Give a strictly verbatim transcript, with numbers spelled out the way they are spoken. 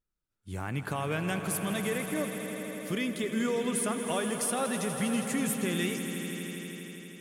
Yani kahvenden kısmına gerek yok. Frink'e üye olursan aylık sadece bin iki yüz T L'yi